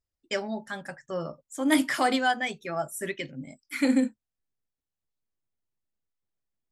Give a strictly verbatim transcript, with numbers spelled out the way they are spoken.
って思う感覚と、そんなに変わりはない気はするけどね。